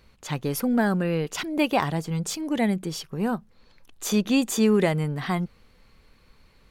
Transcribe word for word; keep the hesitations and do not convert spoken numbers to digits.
자기의 속마음을 참되게 알아주는 친구라는 뜻이고요. 지기지우라는 한